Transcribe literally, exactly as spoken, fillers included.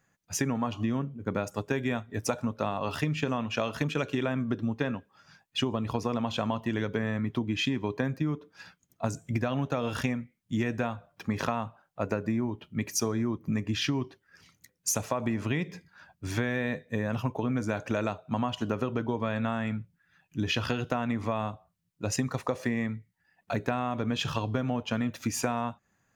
עשינו ממש דיון לגבי האסטרטגיה, יצקנו את הערכים שלנו, שהערכים של הקהילה הם בדמותנו. שוב, אני חוזר למה שאמרתי לגבי מיתוג אישי ואותנטיות, אז הגדרנו את הערכים, ידע, תמיכה, הדדיות, מקצועיות, נגישות, שפה בעברית, ואנחנו קוראים לזה הכללה, ממש לדבר בגובה העיניים, לשחרר את העניבה, לשים כפכפים. הייתה במשך הרבה מאוד שנים תפיסה